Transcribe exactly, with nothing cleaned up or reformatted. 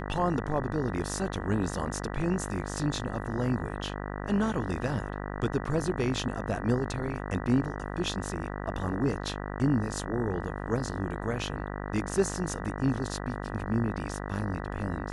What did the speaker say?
Pawn the probability of such a renaissance depends the extension of the language. And not only that, but the preservation of that military and naval efficiency upon which, in this world of resolute aggression, the existence of the English-speaking communities finally depends.